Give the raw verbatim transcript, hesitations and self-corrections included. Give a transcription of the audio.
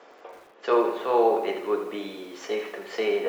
So, so it would be safe to say